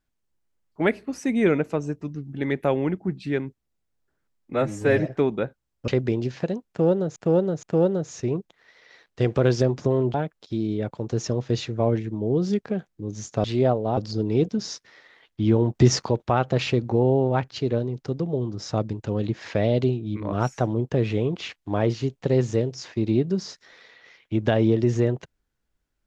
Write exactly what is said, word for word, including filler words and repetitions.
Como é que conseguiram, né, fazer tudo, implementar um único dia na Pois série é. toda? Achei bem diferentonas, tonas, tonas, sim. Tem, por exemplo, um dia que aconteceu um festival de música nos Estados Dia lá dos Unidos e um psicopata chegou atirando em todo mundo, sabe? Então ele fere e mata Nossa. muita gente, mais de trezentos feridos, e daí eles entram